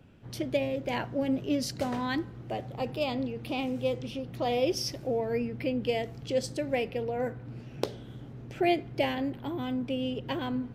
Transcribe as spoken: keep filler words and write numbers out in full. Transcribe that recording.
today. That one is gone, but again, you can get giclées, or you can get just a regular print done on the um,